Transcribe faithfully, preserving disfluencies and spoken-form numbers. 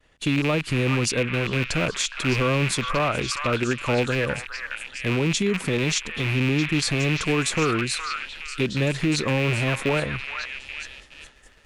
Kitty, like him, was evidently touched, to her own surprise, by the recalled air, and when she had finished, and he moved his hand towards hers, it met his own halfway.